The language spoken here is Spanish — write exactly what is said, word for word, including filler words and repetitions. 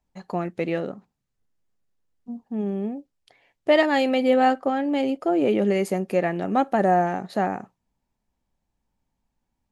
con el periodo. Ujú. Pero a mí me llevaba con el médico y ellos le decían que era normal para, o sea,